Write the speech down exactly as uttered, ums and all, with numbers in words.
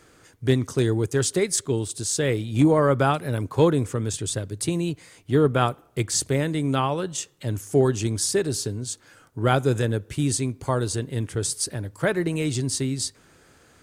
been clear with their state schools to say, you are about, and I'm quoting from Mister Sabatini, you're about expanding knowledge and forging citizens rather than appeasing partisan interests and accrediting agencies.